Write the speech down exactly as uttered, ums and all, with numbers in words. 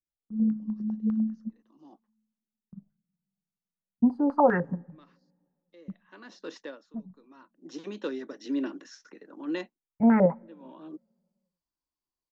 物語なんですけれども。面白そうですね。まあえー、話としてはすごく、まあ、地味といえば地味なんですけれどもね。ええ、でもあの